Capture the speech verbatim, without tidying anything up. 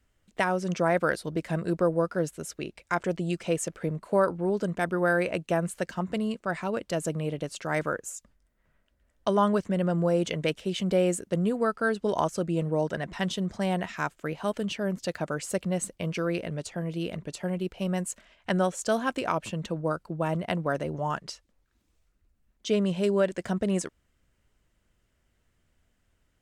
thousand drivers will become Uber workers this week after the U K Supreme Court ruled in February against the company for how it designated its drivers. Along with minimum wage and vacation days, the new workers will also be enrolled in a pension plan, have free health insurance to cover sickness, injury, and maternity and paternity payments, and they'll still have the option to work when and where they want. Jamie Haywood, the company's